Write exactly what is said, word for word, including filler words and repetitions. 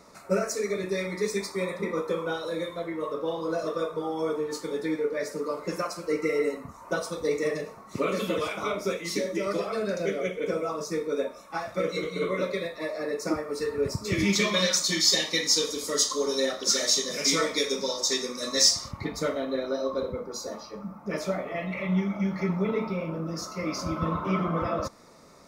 But that's what they're going to do. We're just explaining people have done that. They're going to maybe run the ball a little bit more. They're just going to do their best to run because that's what they did. And that's what they did. In well, the first like sure, no, no, no, no, no. Don't honestly with it. Uh, but you, you were looking at, at a time was it was two, two minutes, two seconds of the first quarter they had possession. If you don't give the ball to them, then this could turn into a little bit of a procession. That's right. And and you you can win a game in this case even even without.